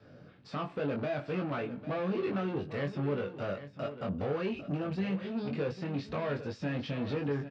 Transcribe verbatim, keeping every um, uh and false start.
So I'm feeling bad for him, like, bro, he didn't know he was dancing with a a, a, a boy, you know what I'm saying? Because Cindy Starr is the same transgender